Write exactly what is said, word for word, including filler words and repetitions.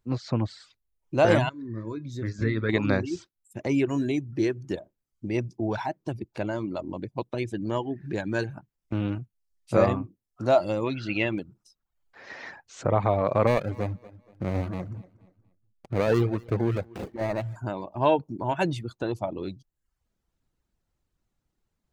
نص نص. لا يا فاهم. عم، ويجز مش في زي اي باقي لون ليه، الناس. في اي لون ليه بيبدع. بيبدع، وحتى في الكلام لما بيحط اي في دماغه بيعملها. امم. اه. فاهم. لا ويجز جامد. الصراحة آراء ده. آه. رأيي قلتهولك. لا لا، هو هو محدش بيختلف على ويجز.